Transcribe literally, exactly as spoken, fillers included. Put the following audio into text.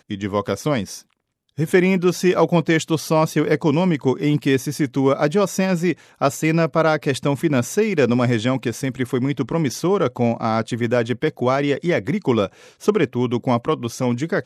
e de vocações. Referindo-se ao contexto socioeconômico em que se situa a diocese, acena para a questão financeira numa região que sempre foi muito promissora com a atividade pecuária e agrícola, sobretudo com a produção de cacau